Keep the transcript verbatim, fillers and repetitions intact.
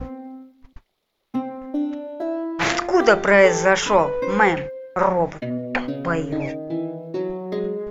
Откуда произошел мем робот-долбоёб?